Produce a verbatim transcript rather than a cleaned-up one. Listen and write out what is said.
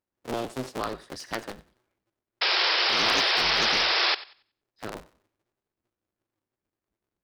Moses' life is heaven. And life is heaven. So